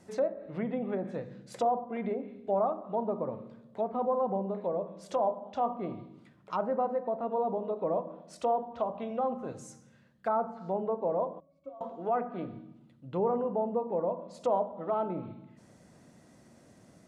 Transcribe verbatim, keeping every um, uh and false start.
reading হয়েছে stop reading পড়া বন্ধ করো কথা বলা বন্ধ করো স্টপ টকিং আজে বাজে কথা বলা বন্ধ করো স্টপ টকিং ননসেন্স কাজ বন্ধ করো স্টপ ওয়ার্কিং দৌড়ানো বন্ধ করো স্টপ রানিং